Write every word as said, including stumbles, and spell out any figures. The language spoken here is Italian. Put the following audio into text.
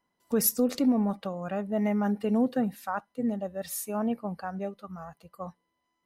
Quest'ultimo motore venne mantenuto infatti nelle versioni con cambio automatico.